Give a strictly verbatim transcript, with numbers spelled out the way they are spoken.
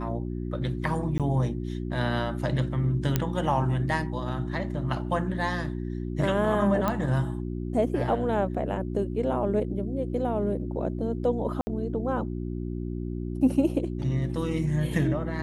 vẫn được trau dồi, à, phải được từ trong cái lò luyện đan của Thái Thượng Lão Quân ra thì lúc đó nó mới À, nói được. thế thì ông À, là phải là từ cái lò luyện giống như cái lò luyện của Tô, Tô Ngộ Không ấy đúng không? thì tôi từ đó ra